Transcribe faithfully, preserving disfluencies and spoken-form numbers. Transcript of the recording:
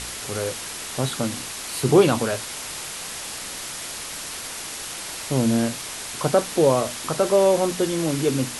これ、確かに。すごいな、これ。そうね。片っぽは、片側は本当にもう家めっ